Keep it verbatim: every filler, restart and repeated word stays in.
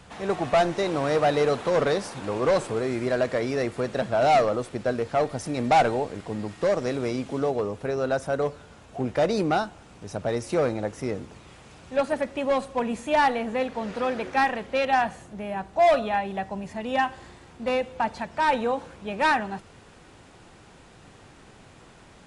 El ocupante, Noé Valero Torres, logró sobrevivir a la caída y fue trasladado al hospital de Jauja. Sin embargo, el conductor del vehículo, Godofredo Lázaro Julcarima, desapareció en el accidente. Los efectivos policiales del control de carreteras de Acoya y la comisaría de Pachacayo llegaron a